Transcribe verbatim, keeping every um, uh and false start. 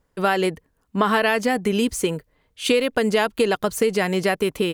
والد مہاراجہ دلیپ سنگھ شیر پنجاب کے لقب سے جانے جاتے تھے۔